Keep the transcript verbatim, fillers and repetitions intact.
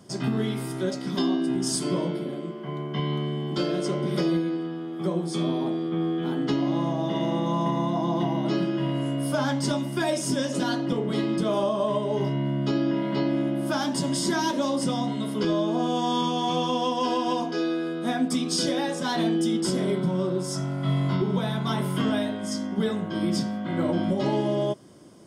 There's a grief that can't be spoken. There's a pain goes on and on. Phantom faces at the window, phantom shadows on the floor, empty chairs at empty tables where my friends will meet no more.